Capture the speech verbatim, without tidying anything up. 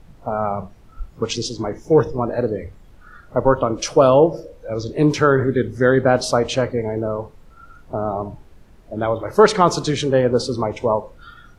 uh, which this is my fourth one editing. I've worked on twelve. I was an intern who did very bad site checking, I know. Um, and that was my first Constitution Day, and this is my twelfth.